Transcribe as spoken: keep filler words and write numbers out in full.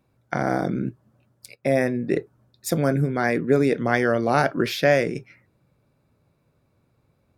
um, and someone whom I really admire a lot, Riche,